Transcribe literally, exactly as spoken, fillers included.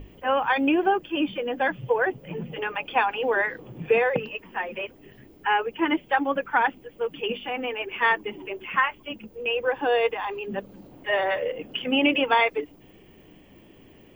So our new location is our fourth in Sonoma County. We're very excited. Uh, we kind of stumbled across this location, and it had this fantastic neighborhood. I mean, the the community vibe is